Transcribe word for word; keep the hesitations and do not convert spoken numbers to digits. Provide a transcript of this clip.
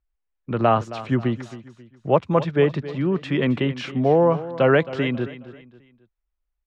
in the last few weeks? What motivated you to engage more directly in the